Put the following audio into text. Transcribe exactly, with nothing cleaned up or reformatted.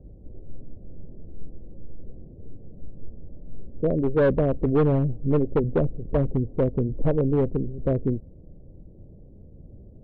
Starting to go about the winner, minutes of justice back in second, Kevin Neal back in